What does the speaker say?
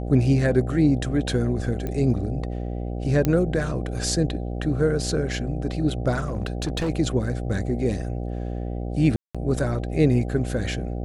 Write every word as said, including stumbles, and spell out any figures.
When he had agreed to return with her to England, he had no doubt assented to her assertion that he was bound to take his wife back again, even without any confession.